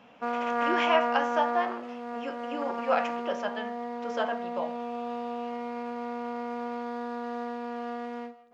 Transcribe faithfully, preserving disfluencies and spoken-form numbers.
You have a certain you you you're attracted to certain to certain people.